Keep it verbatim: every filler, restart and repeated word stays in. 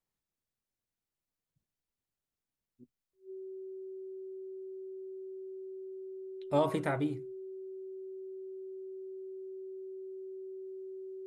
اه، في تعبير.